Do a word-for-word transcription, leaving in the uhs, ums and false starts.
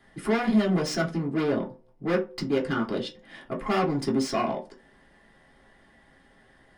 Before him was something real, work to be accomplished, a problem to be solved.